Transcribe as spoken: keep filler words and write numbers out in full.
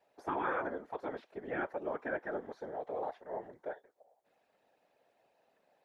بس هو يعني الفترة مش كبيرة، فاللي هو كده كده الموسم يعتبر عشان هو منتهي.